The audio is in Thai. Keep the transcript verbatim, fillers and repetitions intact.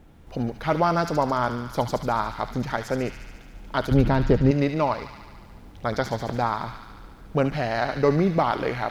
ผมคาดว่าน่าจะประมาณสองสัปดาห์ครับถึงหายสนิทอาจจะมีการเจ็บนิดนิดหน่อยหลังจากสองสัปดาห์เหมือนแผลโดนมีดบาดเลยครับ